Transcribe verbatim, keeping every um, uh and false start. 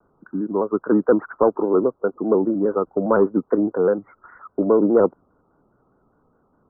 que nós acreditamos que está o problema, portanto uma linha já com mais de trinta anos, uma linha